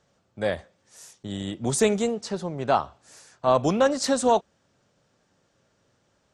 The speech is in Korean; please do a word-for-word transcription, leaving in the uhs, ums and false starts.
네, 이 못생긴 채소입니다. 아, 못난이 채소와